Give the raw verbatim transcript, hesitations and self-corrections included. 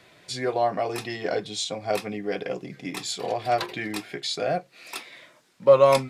This is the alarm L E D. I just don't have any red L E Ds, so I'll have to fix that. But um,